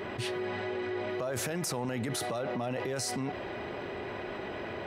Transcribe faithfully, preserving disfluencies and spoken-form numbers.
Bei Fanzone gibt es bald meine ersten